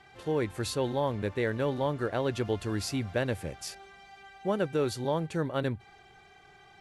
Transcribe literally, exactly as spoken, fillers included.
employed for so long that they are no longer eligible to receive benefits. One of those long-term unemployed